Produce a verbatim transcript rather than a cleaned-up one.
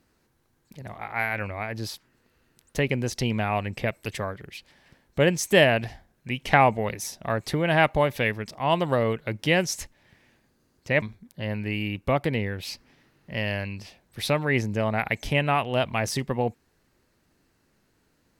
you know, I, I don't know. I just taken this team out and kept the Chargers. But instead, the Cowboys are two and a half point favorites on the road against Tampa and the Buccaneers. And for some reason, Dylan, I, I cannot let my Super Bowl